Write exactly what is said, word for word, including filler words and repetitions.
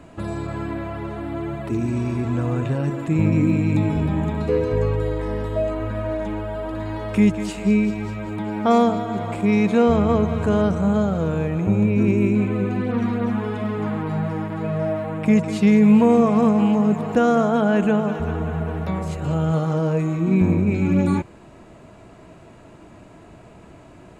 ଦିନ ରାତି କିଛି ଆଖିର କାହାଣୀ, କିଛି ମମତାର ଛାଇ।